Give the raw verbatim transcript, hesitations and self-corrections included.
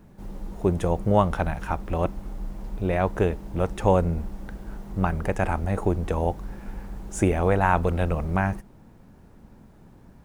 คุณโจ๊กง่วงขณะขับรถแล้วเกิดรถชนมันก็จะทำให้คุณโจ๊กเสียเวลาบนถนนมาก